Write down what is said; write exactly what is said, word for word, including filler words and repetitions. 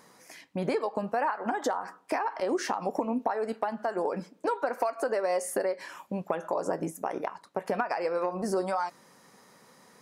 Mi devo comprare una giacca e usciamo con un paio di pantaloni. Non per forza deve essere un qualcosa di sbagliato, perché magari avevamo bisogno anche